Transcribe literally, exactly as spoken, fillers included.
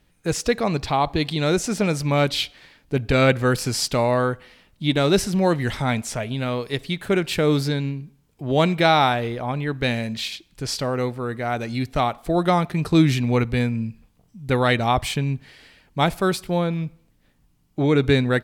Let's stick on the topic. You know, this isn't as much the dud versus star. You know, this is more of your hindsight. You know, if you could have chosen one guy on your bench to start over a guy that you thought foregone conclusion would have been the right option, my first one would have been Rick